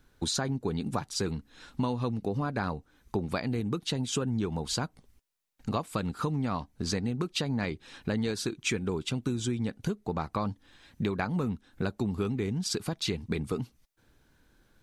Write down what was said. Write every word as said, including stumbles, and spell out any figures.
Màu xanh của những vạt rừng, màu hồng của hoa đào cùng vẽ nên bức tranh xuân nhiều màu sắc. Góp phần không nhỏ dệt nên bức tranh này là nhờ sự chuyển đổi trong tư duy nhận thức của bà con. Điều đáng mừng là cùng hướng đến sự phát triển bền vững.